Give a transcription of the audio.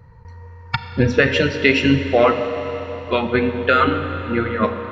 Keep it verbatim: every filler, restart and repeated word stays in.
Inspection Station, Fort Covington, New York.